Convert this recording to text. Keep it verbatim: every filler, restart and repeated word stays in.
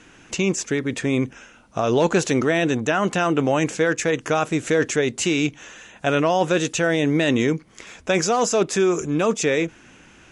eighteenth Street between uh, Locust and Grand in downtown Des Moines. Fair Trade Coffee, Fair Trade Tea, and an all-vegetarian menu. Thanks also to Noche,